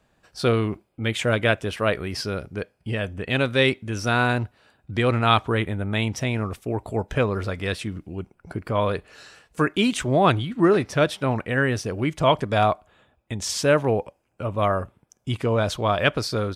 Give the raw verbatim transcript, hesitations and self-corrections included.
So make sure I got this right, Lisa. That you had the innovate, design, build and operate, and the maintain, or the four core pillars, I guess you would could call it. For each one, you really touched on areas that we've talked about in several of our EcoSY episodes.